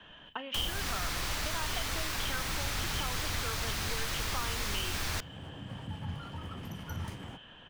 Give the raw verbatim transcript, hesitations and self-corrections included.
I assured her that I had been careful to tell the servant where to find me.